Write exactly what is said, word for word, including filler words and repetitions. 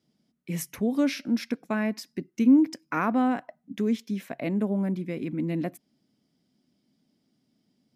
historisch ein Stück weit bedingt, aber durch die Veränderungen, die wir eben in den letzten